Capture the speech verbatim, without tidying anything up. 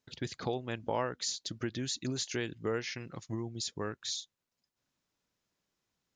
worked with Coleman Barks to produce illustrated versions of Rumi's works.